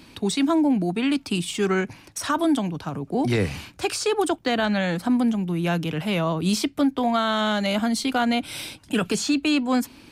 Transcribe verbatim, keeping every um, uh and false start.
도심 항공 모빌리티 이슈를 사 분 정도 다루고 예. 택시 부족 대란을 삼 분 정도 이야기를 해요. 이십 분 동안의 한 시간에 이렇게 십이 분